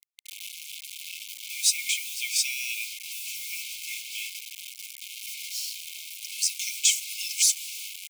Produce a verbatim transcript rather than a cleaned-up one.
There's a couch for another school.